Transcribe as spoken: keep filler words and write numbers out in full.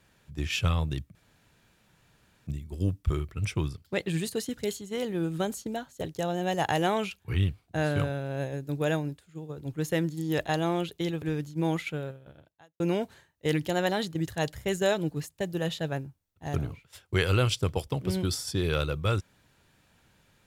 des chars, des, des groupes, euh, plein de choses. Oui, je veux juste aussi préciser, le vingt-six mars, il y a le carnaval à Allinges. Oui, bien euh, sûr. Donc voilà, on est toujours donc le samedi à Allinges et le, le dimanche euh, à Thonon. Et le carnaval à Allinges, il débutera à treize heures, donc au stade de la Chavanne. À oui, Allinges, c'est important parce mmh. que c'est à la base